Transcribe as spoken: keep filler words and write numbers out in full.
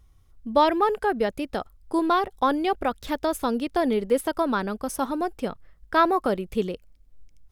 ବର୍ମନ୍‌ଙ୍କ ବ୍ୟତୀତ କୁମାର ଅନ୍ୟ ପ୍ରଖ୍ୟାତ ସଙ୍ଗୀତ ନିର୍ଦ୍ଦେଶକମାନଙ୍କ ସହ ମଧ୍ୟ କାମ କରିଥିଲେ ।